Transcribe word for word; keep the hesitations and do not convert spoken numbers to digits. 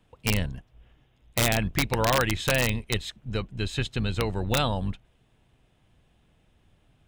in. And people are already saying it's the, the system is overwhelmed.